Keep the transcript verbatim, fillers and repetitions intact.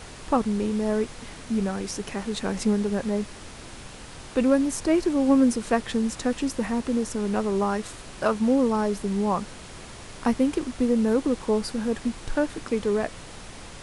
Pardon me, Mary, you know I used to catechize you under that name. But when the state of a woman's affections touches the happiness of another life, of more lives than one, I think it would be the nobler course for her to be perfectly direct,